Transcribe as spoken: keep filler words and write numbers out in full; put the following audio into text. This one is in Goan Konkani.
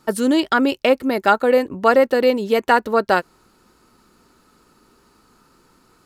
आजुनूय आमी एकामेकां कडेन बरे तरेन येतात वतात.